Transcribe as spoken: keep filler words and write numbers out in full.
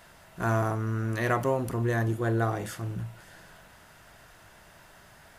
Um, era proprio un problema di quell'iPhone.